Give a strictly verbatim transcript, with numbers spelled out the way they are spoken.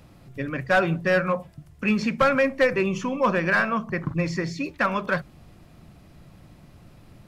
el mercado interno, principalmente de insumos de granos que necesitan otras